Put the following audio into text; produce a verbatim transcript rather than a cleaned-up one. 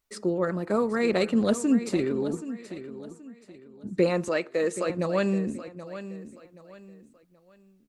school where I'm like, oh right, I can listen oh, right, to, I can listen to bands like this. Bands like no one, like no one, like no one, like no one.